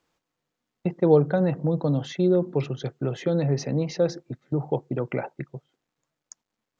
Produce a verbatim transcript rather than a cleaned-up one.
Este volcán es muy conocido por sus explosiones de cenizas y flujos piroclásticos.